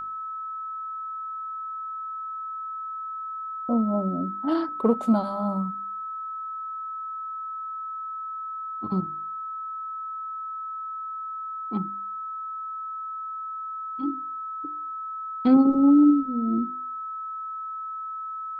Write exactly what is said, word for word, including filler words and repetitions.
어, 헉, 그렇구나. 응, 응, 응. 음,